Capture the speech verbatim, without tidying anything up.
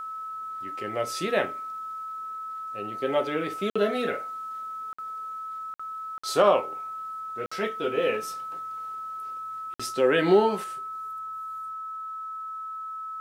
You cannot see them, and you cannot really feel them either. So the trick to this is to remove